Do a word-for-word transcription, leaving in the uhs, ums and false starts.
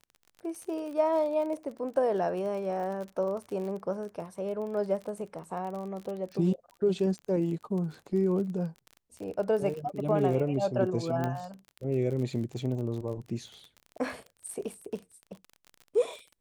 Pues sí, ya ya en este punto de la vida ya todos tienen cosas que hacer, unos ya hasta se casaron, otros ya Sí, tuvieron, pero ya está, hijos, ¿qué onda? sí, otros de Ya, que se ya me fueron a llegaron vivir a mis otro invitaciones, lugar. ya me llegaron mis invitaciones a los bautizos. Sí, sí, sí.